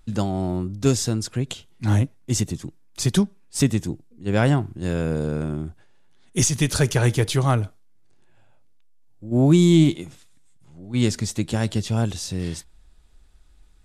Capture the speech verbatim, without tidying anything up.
dans Dawson's Creek. Ouais. Et c'était tout. C'est tout. C'était tout. Il y avait rien. Euh... Et c'était très caricatural. Oui, oui. Est-ce que c'était caricatural ? C'est